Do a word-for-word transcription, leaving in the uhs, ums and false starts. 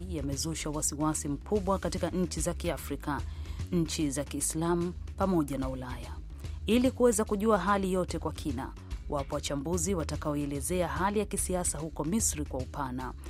yamezusha wasiwasi mkubwa katika nchi za Kiafrika, nchi za Kiislamu pamoja na Ulaya. Ili kuweza kujua hali yote kwa kina, wapo wachambuzi watakaoelezea hali ya kisiasa huko Misri kwa upana,